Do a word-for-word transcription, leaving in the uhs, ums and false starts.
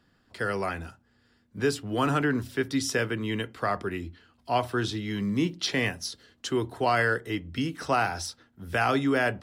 Carolina. This one hundred fifty-seven unit property offers a unique chance to acquire a B-class value-add